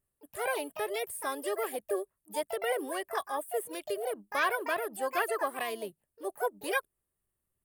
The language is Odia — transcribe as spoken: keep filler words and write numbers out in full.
ଏଥର ଇଣ୍ଟରନେଟ୍ ସଂଯୋଗ ହେତୁ ଯେତେବେଳେ ମୁଁ ଏକ ଅଫିସ୍ ମିଟିଂରେ ବାରମ୍ବାର ଯୋଗାଯୋଗ ହରାଇଲି, ମୁଁ ଖୁବ୍ ବିରକ୍ତ